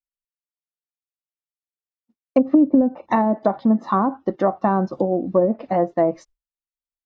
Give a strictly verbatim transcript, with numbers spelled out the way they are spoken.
If we look at Document Type, the drop-downs all work as they expect.